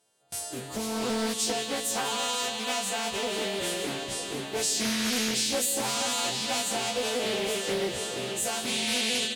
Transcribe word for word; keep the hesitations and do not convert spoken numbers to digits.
کوچه به تن نزده به شیشه سر نزده زمین